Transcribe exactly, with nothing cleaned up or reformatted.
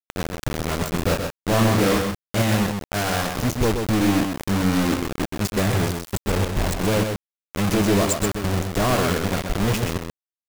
but long ago, and uh, he spoke to this guy who was passed away, and J J Watt spoke to his daughter about permission.